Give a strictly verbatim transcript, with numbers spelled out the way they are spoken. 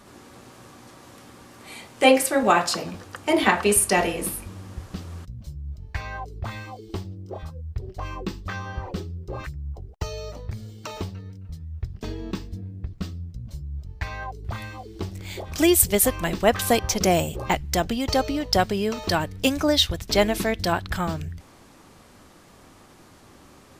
Thanks for watching, and happy studies! Please visit my website today at w w w dot english with jennifer dot com.